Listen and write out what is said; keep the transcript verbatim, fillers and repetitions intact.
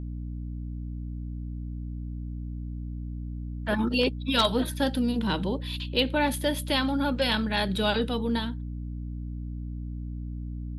তাহলে কি অবস্থা তুমি ভাবো, এরপর আস্তে আস্তে এমন হবে আমরা জল পাবো না।